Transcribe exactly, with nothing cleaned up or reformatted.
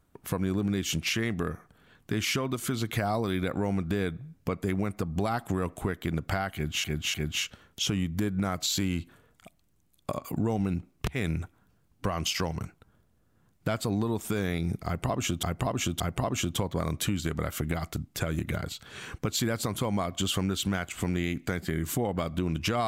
from the Elimination Chamber, they showed the physicality that Roman did, but they went to black real quick in the package, so you did not see uh, Roman pin Braun Strowman. That's a little thing I probably should I probably should I probably should have talked about on Tuesday, but I forgot to tell you guys. But see, that's what I'm talking about just from this match from the nineteen eighty-four about doing the job.